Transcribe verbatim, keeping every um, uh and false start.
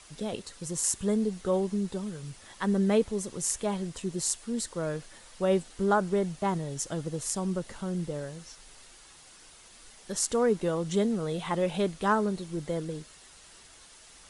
The gate was a splendid golden dome, and the maples that were scattered through the spruce grove waved blood-red banners over the sombre cone-bearers. The Story Girl generally had her head garlanded with their leaf.